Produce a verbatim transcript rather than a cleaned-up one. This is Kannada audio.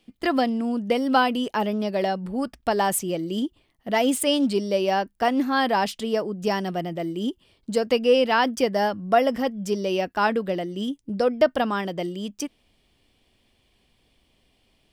ಚಿತ್ರವನ್ನು ದೆಲ್ವಾಡಿ ಅರಣ್ಯಗಳ ಭೂತ್ ಪಲಾಸಿಯಲ್ಲಿ, ರೈಸೇನ್ ಜಿಲ್ಲೆಯ ಕನ್ಹಾ ರಾಷ್ಟ್ರೀಯ ಉದ್ಯಾನವನದಲ್ಲಿ, ಜೊತೆಗೆ ರಾಜ್ಯದ ಬಳಘತ್ ಜಿಲ್ಲೆಯ ಕಾಡುಗಳಲ್ಲಿ ದೊಡ್ಡ ಪ್ರಮಾಣದಲ್ಲಿ ಚಿತ್ರೀಕರಿಸಲಾಗಿದೆ.